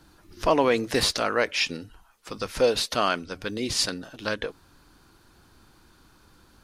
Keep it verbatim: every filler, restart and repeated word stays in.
Following this direction, for the first time the Venetian led